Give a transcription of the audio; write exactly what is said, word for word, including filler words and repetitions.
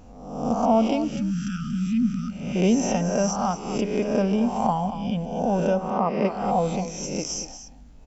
According to rain centers are typically found in older public housing estates.